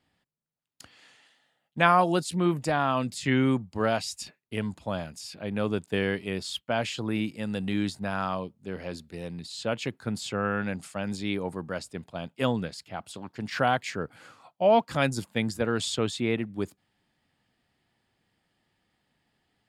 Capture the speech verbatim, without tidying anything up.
Now let's move down to breast implants. I know that there, especially in the news now, there has been such a concern and frenzy over breast implant illness, capsular contracture, all kinds of things that are associated with